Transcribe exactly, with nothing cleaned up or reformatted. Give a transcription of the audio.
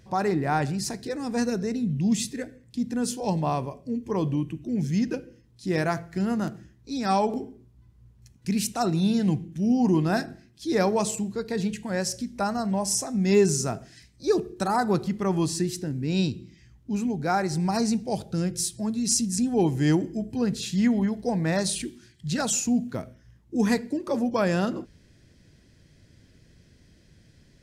aparelhagem. Isso aqui era uma verdadeira indústria que transformava um produto com vida, que era a cana, em algo cristalino, puro, né? Que é o açúcar que a gente conhece, que está na nossa mesa. E eu trago aqui para vocês também os lugares mais importantes onde se desenvolveu o plantio e o comércio de açúcar. O Recôncavo Baiano,